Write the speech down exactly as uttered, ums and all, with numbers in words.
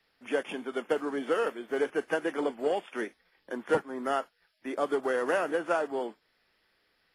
objection to the Federal Reserve is that it's a tentacle of Wall Street and certainly not the other way around. As I will